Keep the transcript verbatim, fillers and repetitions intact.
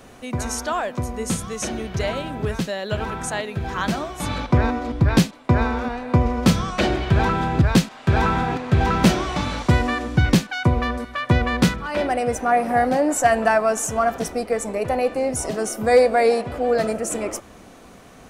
To start this, this new day with a lot of exciting panels. Hi, my name is Mari Hermans and I was one of the speakers in Data Natives. It was very, very cool and interesting experience.